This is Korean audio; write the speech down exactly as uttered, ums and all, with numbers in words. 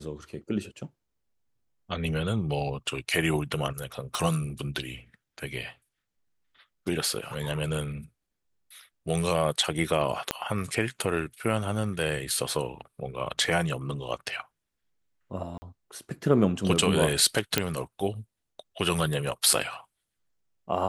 그래서 그렇게 끌리셨죠? 아니면은 뭐 저 게리 올드만 약간 그런 분들이 되게 끌렸어요. 왜냐면은 뭔가 자기가 한 캐릭터를 표현하는 데 있어서 뭔가 제한이 없는 것 같아요. 아, 스펙트럼이 엄청 넓은 것 고정의 같... 스펙트럼이 넓고 고정관념이 없어요. 아,